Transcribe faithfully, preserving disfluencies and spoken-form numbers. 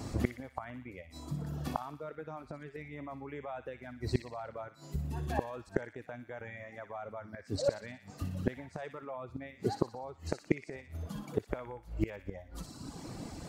बीच में फ़ाइन भी है। आमतौर पे तो हम समझते हैं कि ये मामूली बात है कि हम किसी को बार बार कॉल्स करके तंग कर रहे हैं या बार बार मैसेज कर रहे हैं, लेकिन साइबर लॉज में इसको बहुत सख्ती से इसका वो किया गया है।